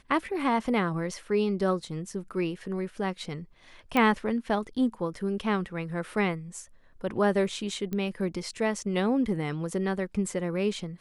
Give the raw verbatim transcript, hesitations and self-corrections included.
After half an hour's free indulgence of grief and reflection, Catherine felt equal to encountering her friends, but whether she should make her distress known to them was another consideration.